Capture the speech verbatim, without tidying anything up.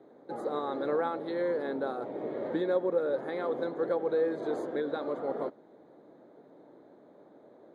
Um, and around here, and uh, being able to hang out with him for a couple of days just made it that much more comfortable.